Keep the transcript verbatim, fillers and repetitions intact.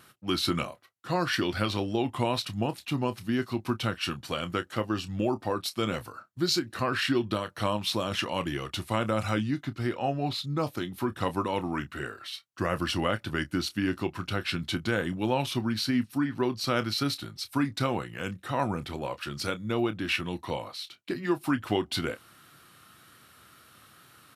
Listen up. CarShield has a low-cost month-to-month vehicle protection plan that covers more parts than ever. Visit carshield dot com slash audio to find out how you could pay almost nothing for covered auto repairs. Drivers who activate this vehicle protection today will also receive free roadside assistance, free towing, and car rental options at no additional cost. Get your free quote today.